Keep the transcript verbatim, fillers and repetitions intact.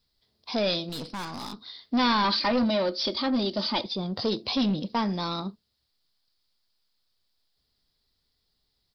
配米饭了。那还有没有其他的一个海鲜可以配米饭呢？